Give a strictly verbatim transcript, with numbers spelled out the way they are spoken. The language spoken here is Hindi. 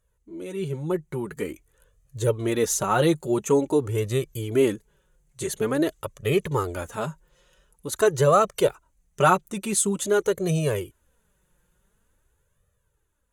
मेरी हिम्मत टूट गई जब मेरे सारे कोचों को भेजे ईमेल, जिसमें मैंने अपडेट माँगा था, उसका जवाब क्या, प्राप्ति की सूचना तक नहीं आई।